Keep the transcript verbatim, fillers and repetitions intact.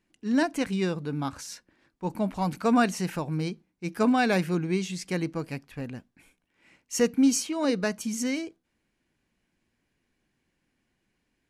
l'intérieur de Mars pour comprendre comment elle s'est formée et comment elle a évolué jusqu'à l'époque actuelle. Cette mission est baptisée